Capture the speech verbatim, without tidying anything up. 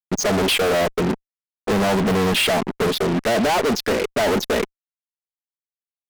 someone showed up and, and all the bananas shot in person. That, that was fake. That was fake.